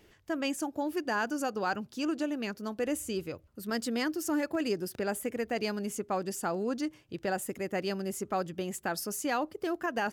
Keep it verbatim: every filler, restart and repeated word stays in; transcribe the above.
também são convidados a doar um quilo de alimento não perecível. Os mantimentos são recolhidos pela Secretaria Municipal de Saúde e pela Secretaria Municipal de Bem-Estar Social, que tem o cadastro